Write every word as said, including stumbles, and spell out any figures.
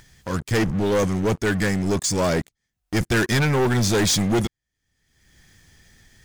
are capable of and what their game looks like if they're in an organization with